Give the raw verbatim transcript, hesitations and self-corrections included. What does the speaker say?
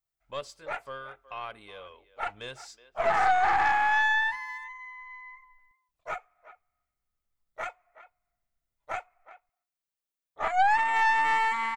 Bustin' Fur Audio, Miss.